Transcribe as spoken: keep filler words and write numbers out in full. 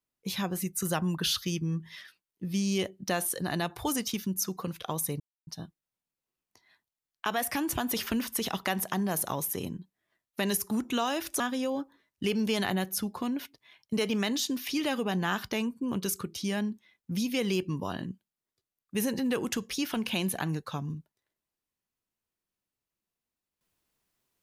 ich habe sie zusammengeschrieben, wie das in einer positiven Zukunft aussehen könnte. Aber es kann zwanzig fünfzig auch ganz anders aussehen. Wenn es gut läuft, Mario, leben wir in einer Zukunft, in der die Menschen viel darüber nachdenken und diskutieren, wie wir leben wollen. Wir sind in der Utopie von Keynes angekommen.